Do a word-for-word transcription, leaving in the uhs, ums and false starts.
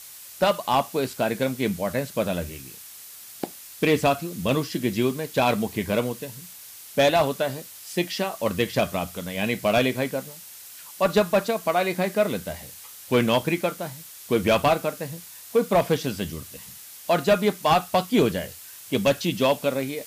तब आपको इस कार्यक्रम की इंपॉर्टेंस पता लगेगी। प्रिय साथियों, मनुष्य के जीवन में चार मुख्य कर्म होते हैं। पहला होता है शिक्षा और दीक्षा प्राप्त करना, यानी पढ़ाई लिखाई करना। और जब बच्चा पढ़ाई लिखाई कर लेता है, कोई नौकरी करता है, कोई व्यापार करते हैं, कोई प्रोफेशन से जुड़ते हैं, और जब ये बात पक्की हो जाए कि बच्ची जॉब कर रही है,